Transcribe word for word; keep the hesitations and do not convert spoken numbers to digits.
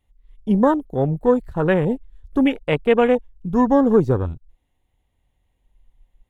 ইমান কমকৈ খালে তুমি একেবাৰে দুৰ্বল হৈ যাবা।